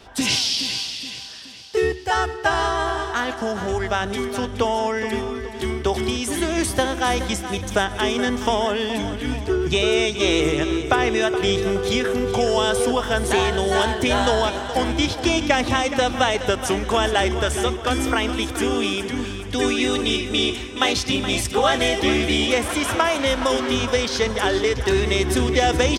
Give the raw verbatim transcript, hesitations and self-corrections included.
Alkohol war nicht so toll, doch dieses Österreich ist mit Vereinen voll. Yeah, yeah, beim örtlichen Kirchenchor suchen sie noch einen Tenor. Und ich geh gleich heiter weiter zum Chorleiter, sag ganz freundlich zu ihm: Do you need me? Meine Stimme ist gar nicht übel, es ist meine Motivation, alle Töne zu der Welt.